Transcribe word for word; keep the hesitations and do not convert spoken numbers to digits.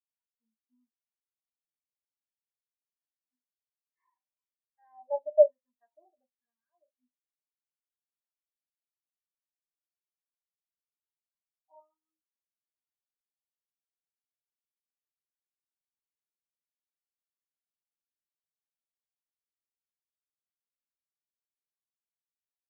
Ah, mas você fez licenciatura da sua área? Ah,